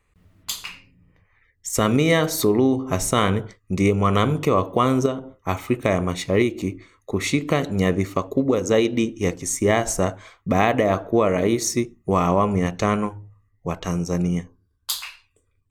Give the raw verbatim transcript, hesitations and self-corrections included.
Samia Suluhu Hassan ndiye mwanamke wa kwanza Afrika ya Mashariki kushika nyadhifa kubwa zaidi ya kisiasa baada ya kuwa rais wa awamu ya tano wa Tanzania.